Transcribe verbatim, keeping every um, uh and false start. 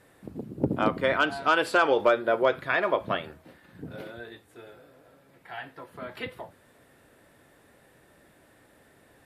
Okay, Un uh, unassembled, but uh, what kind of a plane? Uh, it's a kind of a kit form.